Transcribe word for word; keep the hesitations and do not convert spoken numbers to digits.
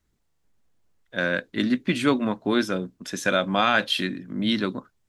É, ele pediu alguma coisa, não sei se era mate, milho, alguma...